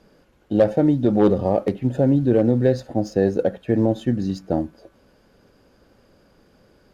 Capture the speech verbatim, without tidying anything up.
La famille de Baudras est une famille de la noblesse française actuellement subsistante.